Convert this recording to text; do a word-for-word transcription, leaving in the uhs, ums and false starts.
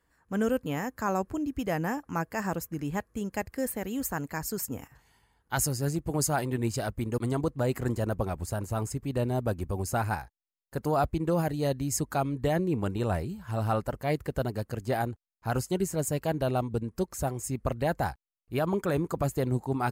Menurutnya, kalaupun dipidana, maka harus dilihat tingkat keseriusan kasusnya. Asosiasi Pengusaha Indonesia Apindo menyambut baik rencana penghapusan sanksi pidana bagi pengusaha. Ketua Apindo Haryadi Sukamdani menilai hal-hal terkait ketenagakerjaan harusnya diselesaikan dalam bentuk sanksi perdata. Ia mengklaim kepastian hukum